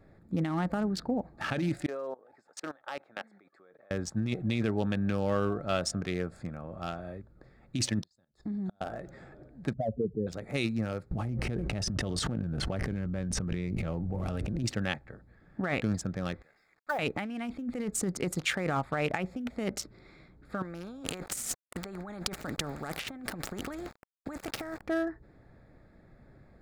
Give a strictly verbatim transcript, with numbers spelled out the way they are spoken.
you know, I thought it was cool. How do you feel? Because certainly I cannot speak to it as ne- neither woman nor uh, somebody of, you know, uh, Eastern descent. Mm-hmm. Uh, the fact that there's like, hey, you know, why couldn't casting Tilda Swinton in this? Why couldn't it have been somebody, you know, more like an Eastern actor, right, doing something like this? Right. I mean, I think that it's a it's a trade-off, right? I think that for me, it's they went a different direction completely with the character.